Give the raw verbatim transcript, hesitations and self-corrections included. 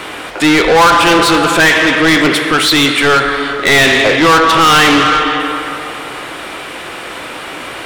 the origins of the faculty grievance procedure, and your time